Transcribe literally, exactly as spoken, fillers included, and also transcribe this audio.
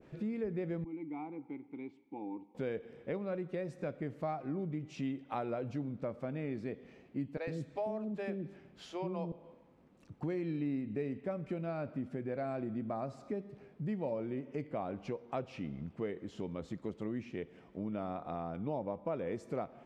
Il file deve omologare per tre sport. È una richiesta che fa l'U D C alla Giunta Fanese. I tre sport sono quelli dei campionati federali di basket, di volley e calcio a cinque. Insomma, si costruisce una uh, nuova palestra